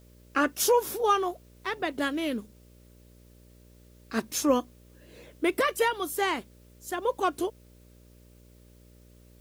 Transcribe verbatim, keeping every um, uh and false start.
atrofo no ebedane no atro me ka che mo se se mokoto